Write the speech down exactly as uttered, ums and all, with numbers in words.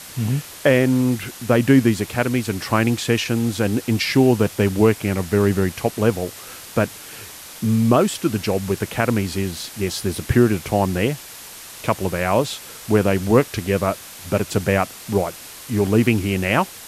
Mm-hmm. And they do these academies and training sessions and ensure that they're working at a very, very top level. But most of the job with academies is, yes, there's a period of time there, a couple of hours, where they work together, but it's about, right, you're leaving here now,